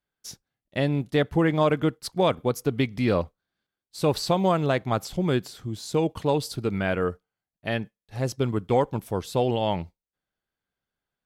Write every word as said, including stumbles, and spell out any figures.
and they're putting out a good squad. What's the big deal? So if someone like Mats Hummels, who's so close to the matter and has been with Dortmund for so long,